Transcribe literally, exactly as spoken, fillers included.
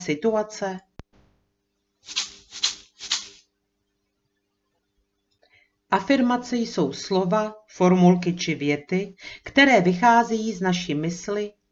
situace? Afirmace jsou slova, formulky či věty, které vycházejí z naší mysli